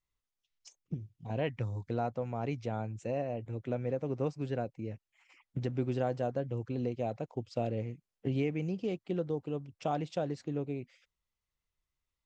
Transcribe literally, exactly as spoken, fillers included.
अरे ढोकला तो हमारी जान से है। ढोकला मेरा तो दोस्त गुजराती है। जब भी गुजरात जाता है ढोकले लेके आता खूब सारे। ये भी नहीं कि एक किलो दो किलो, चालीस चालीस किलो की।